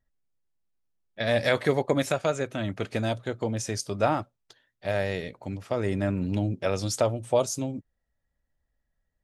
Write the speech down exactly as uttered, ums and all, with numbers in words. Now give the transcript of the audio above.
É, é o que eu vou começar a fazer também, porque na época que eu comecei a estudar, é, como eu falei, né, não- elas não estavam fortes, não,